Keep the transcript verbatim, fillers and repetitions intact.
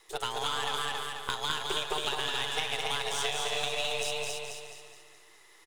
With a lot of, a lot of people, but uh, I can't get a lot of sales meetings.